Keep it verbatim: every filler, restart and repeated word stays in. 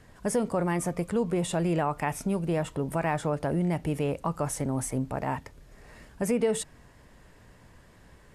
Az önkormányzati klub és a Lila Akác nyugdíjas klub varázsolta ünnepivé a kaszinó színpadát. Az idős